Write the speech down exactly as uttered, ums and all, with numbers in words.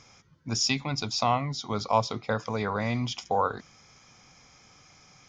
The sequence of songs was also carefully arranged for